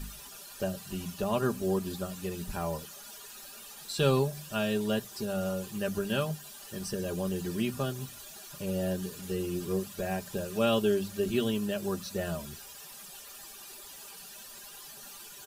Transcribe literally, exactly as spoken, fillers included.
that the daughter board is not getting power. So I let uh, Nebra know and said I wanted a refund, and they wrote back that, well, there's the helium network's down.